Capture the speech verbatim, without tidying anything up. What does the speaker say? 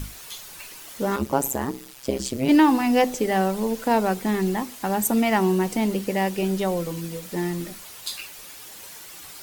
Lwankosa kye kibiina omwegattira abavubuka Abaganda abasomera mu matendekero ag'enjawulo mu Uganda.